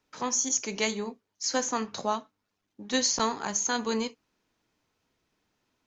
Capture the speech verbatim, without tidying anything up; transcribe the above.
Francisque Gaillot, soixante-trois, deux cents à Saint-Bonnet.